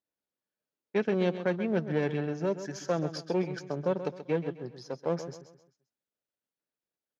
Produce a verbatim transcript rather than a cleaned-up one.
Это необходимо для реализации самых строгих стандартов ядерной безопасности.